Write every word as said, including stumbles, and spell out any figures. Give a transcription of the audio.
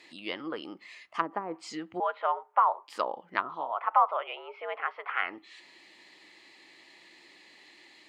袁林他在直播中暴走，然后他暴走的原因是因为他是弹